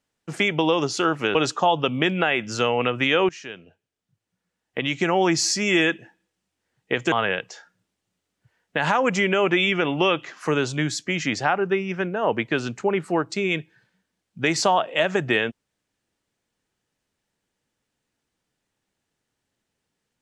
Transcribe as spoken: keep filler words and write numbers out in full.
feet below the surface, what is called the midnight zone of the ocean. And you can only see it if they're on it. Now, how would you know to even look for this new species? How did they even know? Because in twenty fourteen, they saw evidence